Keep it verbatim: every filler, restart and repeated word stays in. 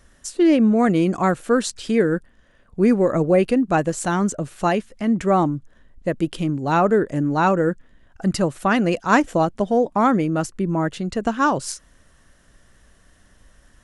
Yesterday morning, our first year, we were awakened by the sounds of fife and drum that became louder and louder until finally I thought the whole army must be marching to the house.